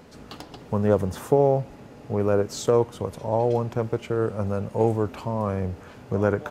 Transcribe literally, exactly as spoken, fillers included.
When the oven's full, we let it soak so it's all one temperature, and then over time we let it